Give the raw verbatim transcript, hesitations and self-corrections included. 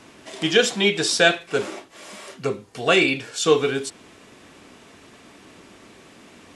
You just need to set the, the blade so that it's